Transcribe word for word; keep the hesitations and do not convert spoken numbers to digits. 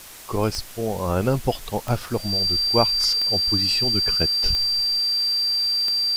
correspond à un important affleurement de quartz en position de crête.